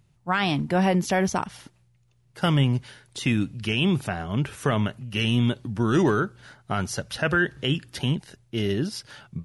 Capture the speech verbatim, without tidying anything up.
Ryan, go ahead and start us off. Coming to GameFound from Game Brewer on September eighteenth is